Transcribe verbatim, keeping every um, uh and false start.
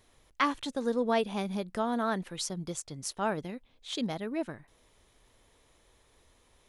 After the little white hen had gone on for some distance farther, she met a river.